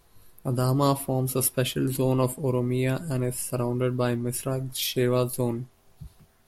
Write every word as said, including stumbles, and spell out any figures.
Adama forms a special zone of Oromia and is surrounded by Misraq Shewa Zone.